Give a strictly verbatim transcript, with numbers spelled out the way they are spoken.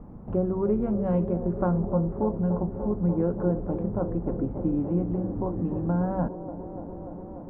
แกรู้ได้ยังไงแกไปฟังคนพวกนั้นเขาพูดมาเยอะเกินไปฉันตอบแกอย่าไปซีเรียสเรื่องพวกนี้มาก